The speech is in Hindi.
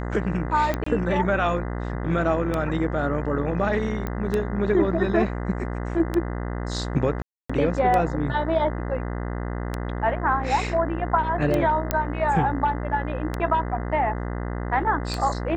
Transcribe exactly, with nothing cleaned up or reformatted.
हाँ ठीक नहीं है। मैं राहुल मैं राहुल गांधी के पैरों में पड़ूंगा भाई, मुझे मुझे गोद ले ले। बहुत है उसके पास भी। मैं भी ऐसी कोई, अरे हाँ यार, मोदी के पास भी, राहुल गांधी, अंबानी, इनके पास पढ़ते हैं, है ना। और